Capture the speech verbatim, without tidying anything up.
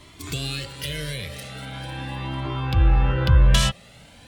by Eric.